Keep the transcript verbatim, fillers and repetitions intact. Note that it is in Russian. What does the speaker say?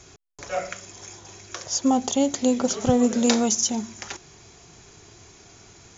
смотреть лига справедливости